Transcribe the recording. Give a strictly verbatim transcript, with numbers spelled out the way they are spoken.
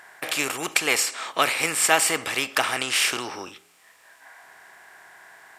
की रूथलेस और हिंसा से भरी कहानी शुरू हुई।